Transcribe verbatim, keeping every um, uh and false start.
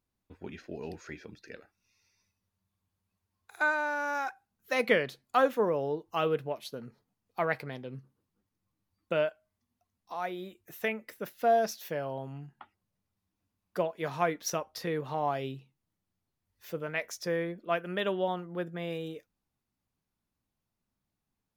of what you thought all three films together? Uh, they're good. Overall, I would watch them. I recommend them. But I think the first film got your hopes up too high for the next two. Like the middle one with me,